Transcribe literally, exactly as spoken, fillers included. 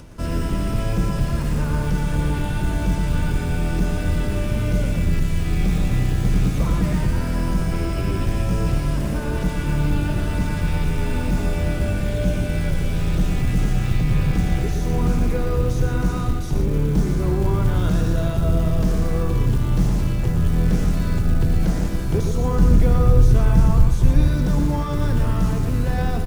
This one goes out to the one I love.